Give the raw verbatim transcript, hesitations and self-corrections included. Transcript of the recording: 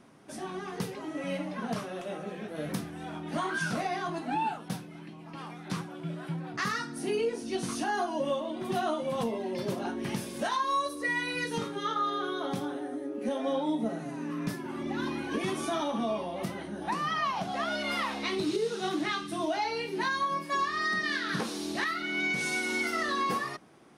Come share with me. I teased you so. Those days are gone. Come over. It's all. And you don't have to wait no more.